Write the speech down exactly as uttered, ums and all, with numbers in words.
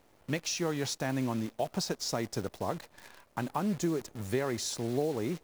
Make sure you're standing on the opposite side to the plug and undo it very slowly